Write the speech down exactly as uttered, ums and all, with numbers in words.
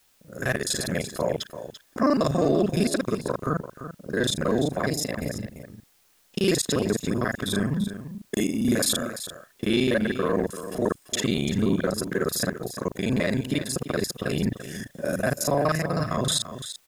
That is his main fault. But on the whole, he's a good worker. There's no vice in him. He is still with you, I presume? Yes, sir. He and a girl of fourteen who does a bit of simple cooking and keeps the place clean. Uh, that's all I have in the house.